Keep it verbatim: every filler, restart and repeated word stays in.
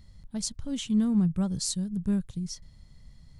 I suppose you know my brothers, sir, the Berkeleys.